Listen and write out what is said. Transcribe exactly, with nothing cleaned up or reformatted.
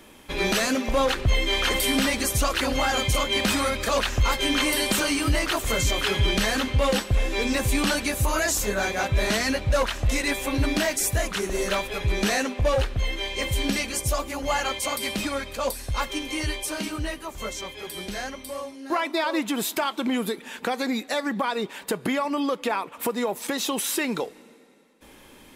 Boat. If you niggas talking white, I'm talking pure coke. I can get it to you, nigga, fresh off the banana boat. And if you looking for that shit, I got the antidote. Get it from the Mex, they get it off the banana boat. If you niggas talking white, I'm talking pure coke. I can get it to you, nigga, fresh off the banana boat. Right now, I need you to stop the music, because I need everybody to be on the lookout for the official single.